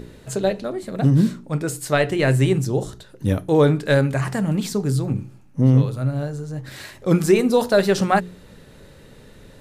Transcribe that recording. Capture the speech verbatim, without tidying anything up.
zu leid, glaube ich, oder? Mhm. Und das zweite ja Sehnsucht. Ja. Und ähm, da hat er noch nicht so gesungen. Mhm. So, sondern, und Sehnsucht habe ich ja schon mal